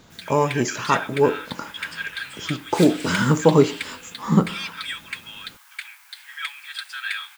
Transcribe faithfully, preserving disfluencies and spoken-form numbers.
all his hard work he cooked for